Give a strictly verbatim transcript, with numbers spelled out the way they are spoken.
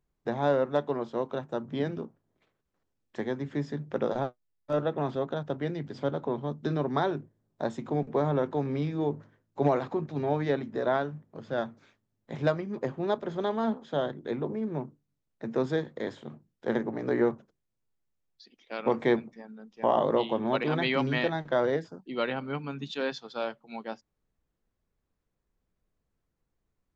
Deja de verla con los ojos que la estás viendo. Sé que es difícil, pero deja de verla con los ojos que la estás viendo y empieza a verla con los ojos de normal. Así como puedes hablar conmigo, como hablas con tu novia, literal. O sea, es la misma, es una persona más, o sea, es lo mismo. Entonces, eso, te recomiendo yo. Sí, claro, Porque, entiendo, entiendo. wow, bro, Y cuando uno varios tiene una amigos espinita en me, la cabeza, y varios amigos me han dicho eso, ¿sabes? Como que